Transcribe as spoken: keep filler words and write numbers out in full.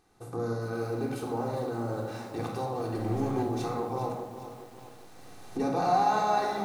لبس معين يختار اللي بيقوله ومش عارف غلط يا بقى.